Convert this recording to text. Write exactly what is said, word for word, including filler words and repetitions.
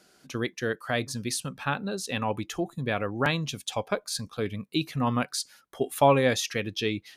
Director at Craigs Investment Partners, and I'll be talking about a range of topics, including economics, portfolio strategy,